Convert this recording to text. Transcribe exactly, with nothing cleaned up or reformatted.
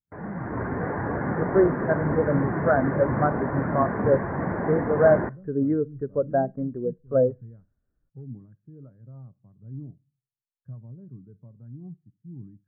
The priest, having given his friend as much as he thought fit, gave the rest to the youth to put back into its place. Omul acela era Pardailon. Cavalerul de Pardailon și fiul lui